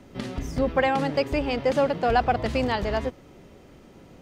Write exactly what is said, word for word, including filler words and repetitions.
Supremamente exigente, sobre todo la parte final de la sesión.